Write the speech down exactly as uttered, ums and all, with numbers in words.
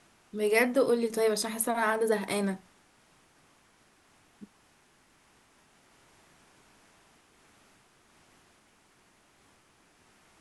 بجد قولي طيب، عشان حاسه انا قاعده زهقانه.